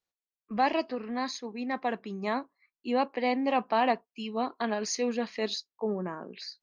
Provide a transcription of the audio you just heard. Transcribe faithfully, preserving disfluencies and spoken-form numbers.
Va retornar sovint a Perpinyà i va prendre part activa en els seus afers comunals.